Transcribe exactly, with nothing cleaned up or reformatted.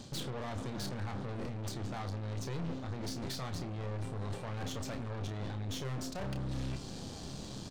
For what I think is going to happen in two thousand eighteen. I think it's an exciting year for financial technology and insurance tech.